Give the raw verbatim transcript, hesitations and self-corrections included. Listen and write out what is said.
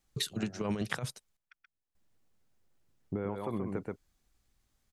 au lieu de jouer à Minecraft. Ben, enfin, mais t'as t'as